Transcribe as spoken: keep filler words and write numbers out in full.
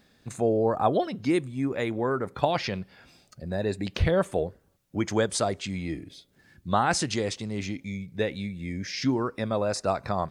For I want to give you a word of caution, and that is be careful which website you use. My suggestion is you, you, that you use sure M L S dot com.